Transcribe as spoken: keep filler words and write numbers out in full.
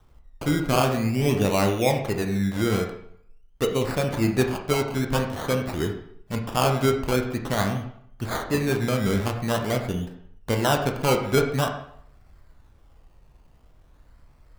two thousand years ago I wanted a new Earth, but they simply distorted the twentieth century, and time does place decline, the sting of memory has not lessened, the light of hope does not